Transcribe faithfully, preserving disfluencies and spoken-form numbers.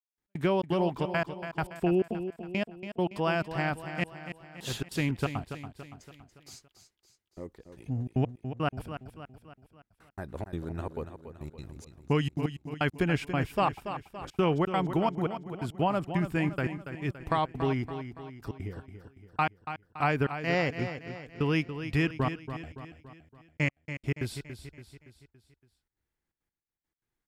Go a little glass half full and a little glass half empty at the same time. Okay. I don't even know what it means. Well, you, I finished my thought. So where I'm going with is one of two things I think is probably clear. I, either A, the leak did run right, and his